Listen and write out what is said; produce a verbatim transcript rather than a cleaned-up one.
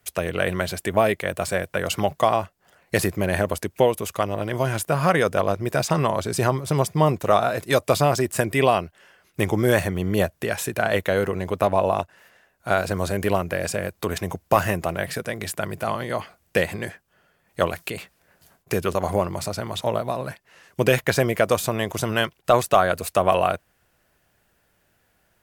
puolustajille ilmeisesti vaikeaa se, että jos mokaa ja sitten menee helposti puolustuskannalla, niin voihan sitä harjoitella, että mitä sanoo. Siis ihan semmoista mantraa, että jotta saa sitten sen tilan niin kuin myöhemmin miettiä sitä, eikä joudu niin kuin tavallaan ää, semmoiseen tilanteeseen, että tulisi niin kuin pahentaneeksi jotenkin sitä, mitä on jo tehnyt jollekin tietyllä tavalla huonommassa asemassa olevalle. Mutta ehkä se, mikä tuossa on niin kuin semmoinen tausta-ajatus tavallaan, että